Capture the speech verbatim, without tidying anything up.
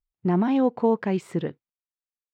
名前を公開する。